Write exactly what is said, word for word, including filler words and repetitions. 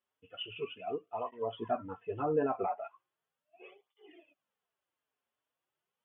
Comunicació Social a la Universitat Nacional de La Plata.